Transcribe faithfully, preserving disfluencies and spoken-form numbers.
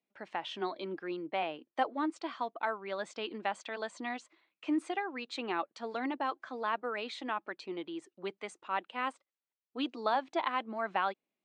professional in Green Bay that wants to help our real estate investor listeners, consider reaching out to learn about collaboration opportunities with this podcast. We'd love to add more value.